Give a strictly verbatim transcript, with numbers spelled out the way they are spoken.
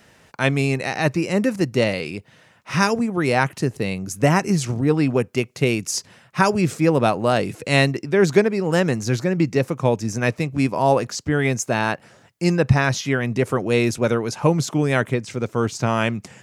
I mean, at the end of the day, how we react to things, that is really what dictates how we feel about life. And there's going to be lemons, there's going to be difficulties. And I think we've all experienced that in the past year in different ways, whether it was homeschooling our kids for the first time,